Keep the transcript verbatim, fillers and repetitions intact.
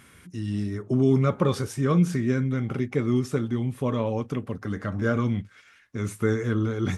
y hubo una procesión siguiendo a Enrique Dussel de un foro a otro porque le cambiaron este, el, el,